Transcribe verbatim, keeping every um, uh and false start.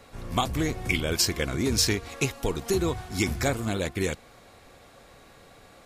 Maple, el alce canadiense, es portero y encarna la creatividad.